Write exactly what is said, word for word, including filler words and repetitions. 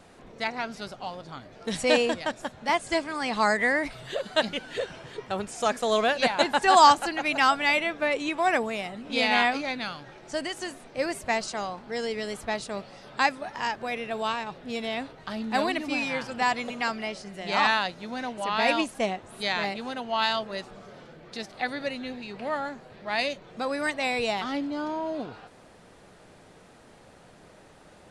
That happens to us all the time. See, yes. That's definitely harder. That one sucks a little bit. Yeah. It's still awesome to be nominated, but you want to win. Yeah, you know? yeah, I know. So this was, it was special, really, really special. I've uh, waited a while, you know. I know. I went a few have. years without any nominations at yeah, all. Yeah, you went a while. So baby steps. Yeah, but you went a while with just everybody knew who you were, right? But we weren't there yet. I know.